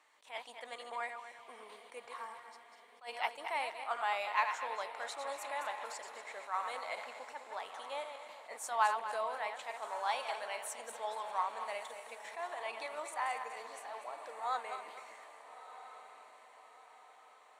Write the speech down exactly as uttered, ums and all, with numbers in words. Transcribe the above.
can't eat them anymore. Ooh, good times. Like, I think I, on my actual, like, personal Instagram, I posted a picture of ramen, and people kept liking it, and so I would go and I'd check on the like, and then I'd see the bowl of ramen that I took a picture of, and I'd get real sad, because I just, I want the ramen.